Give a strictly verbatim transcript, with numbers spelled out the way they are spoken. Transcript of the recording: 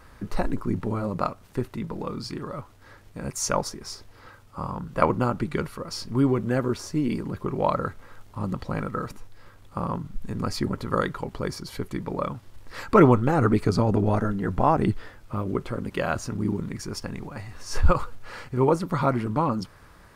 would technically boil about fifty below zero. Yeah, that's Celsius. Um, that would not be good for us. We would never see liquid water on the planet Earth um, unless you went to very cold places, fifty below. But it wouldn't matter because all the water in your body uh, would turn to gas and we wouldn't exist anyway. So if it wasn't for hydrogen bonds,